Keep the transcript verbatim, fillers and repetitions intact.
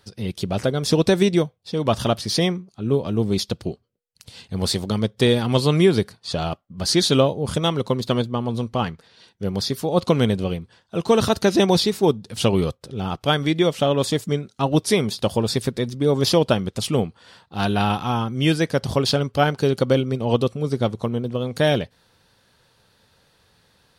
קיבלת גם שירותי וידאו, שהיו בהתחלה בסיסיים, עלו, עלו והשתפרו. הם הוסיפו גם את אמזון מיוזיק, שהבסיס שלו הוא חינם לכל משתמש באמזון פריים, והם הוסיפו עוד כל מיני דברים. על כל אחד כזה הם הוסיפו עוד אפשרויות. לפריים וידאו אפשר להוסיף מין ערוצים, שאתה יכול להוסיף את אייץ' בי או ושורטיים בתשלום. על המיוזיק אתה יכול לשלם פריים כדי לקבל מין הורדות מוזיקה וכל מיני דברים כאלה.